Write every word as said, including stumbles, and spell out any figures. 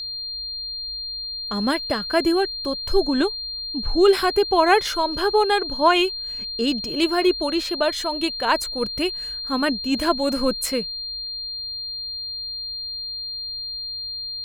আমার টাকা দেওয়ার তথ্যগুলো ভুল হাতে পড়ার সম্ভাবনার ভয়ে এই ডেলিভারি পরিষেবার সঙ্গে কাজ করতে আমার দ্বিধা বোধ হচ্ছে।